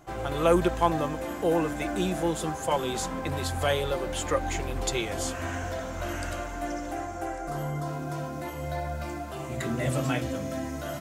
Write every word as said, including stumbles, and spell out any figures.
and load upon them all of the evils and follies in this vale of obstruction and tears. You can never make them.